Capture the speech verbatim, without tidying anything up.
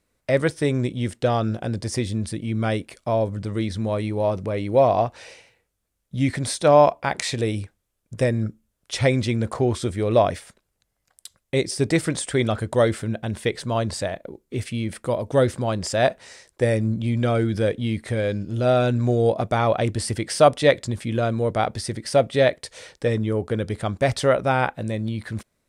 everything that you've done and the decisions that you make are the reason why you are where you are, you can start actually then changing the course of your life. It's the difference between like a growth and, and fixed mindset. If you've got a growth mindset, then you know that you can learn more about a specific subject. And if you learn more about a specific subject, then you're going to become better at that. And then you can